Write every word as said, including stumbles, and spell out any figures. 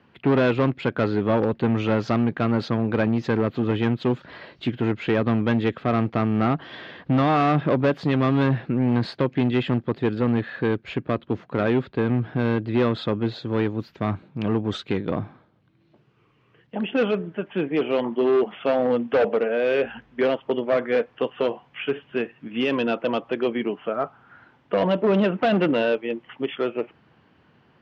które rząd przekazywał o tym, że zamykane są granice dla cudzoziemców, ci, którzy przyjadą, będzie kwarantanna. No a obecnie mamy sto pięćdziesiąt potwierdzonych przypadków w kraju, w tym dwie osoby z województwa lubuskiego. Ja myślę, że decyzje rządu są dobre, biorąc pod uwagę to, co wszyscy wiemy na temat tego wirusa, to one były niezbędne, więc myślę, że